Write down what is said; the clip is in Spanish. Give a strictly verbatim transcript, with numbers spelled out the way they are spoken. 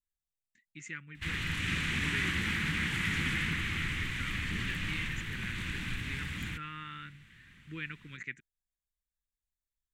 y sea muy bueno. Pero ya tienes que digamos tan bueno como el que